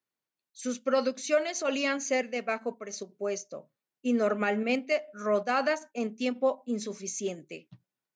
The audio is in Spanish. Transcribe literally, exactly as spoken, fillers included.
Sus producciones solían ser de bajo presupuesto y normalmente rodadas en tiempo insuficiente.